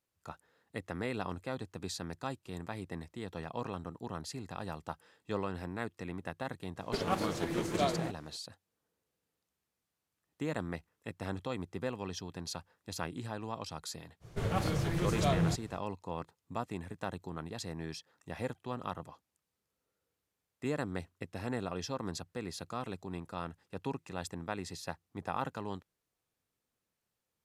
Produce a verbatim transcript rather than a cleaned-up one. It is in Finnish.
seikka, että meillä on käytettävissämme kaikkein vähiten tietoja Orlandon uran siltä ajalta, jolloin hän näytteli mitä tärkeintä osaa kansainvälisessä elämässä. Tiedämme, että hän toimitti velvollisuutensa ja sai ihailua osakseen. Todisteena siitä olkoon Bathin ritarikunnan jäsenyys ja herttuan arvo. Tiedämme, että hänellä oli sormensa pelissä Kaarlekuninkaan ja turkkilaisten välisissä, mitä arkaluontoisia